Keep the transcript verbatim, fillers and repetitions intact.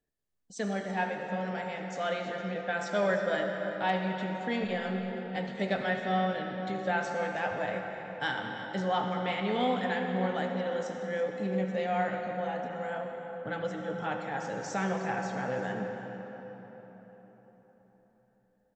Similar to having the phone in my hand, it's a lot easier for me to fast forward, but I have YouTube Premium, and to pick up my phone and do fast forward that way um, is a lot more manual, and I'm more likely to listen through, even if they are a couple ads in a row, when I'm listening to a podcast as a simulcast rather than